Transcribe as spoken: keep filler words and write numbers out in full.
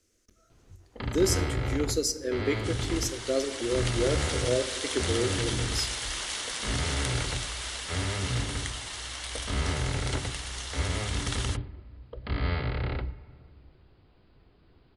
This introduces ambiguities and doesn't work well for all clickable elements.